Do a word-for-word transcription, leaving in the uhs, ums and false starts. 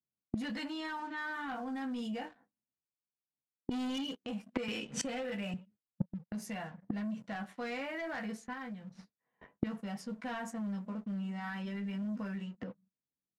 Yo tenía una, una amiga y este, chévere. O sea, la amistad fue de varios años. Yo fui a su casa en una oportunidad, ella vivía en un pueblito.